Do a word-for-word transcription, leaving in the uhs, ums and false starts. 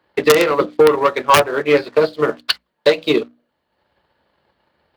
Good day, and I look forward to working hard to earn you as a customer. Thank you.